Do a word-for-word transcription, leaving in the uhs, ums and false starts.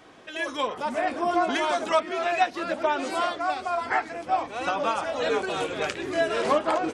Λίγο, λίγο ντροπή δεν έχετε πάνω.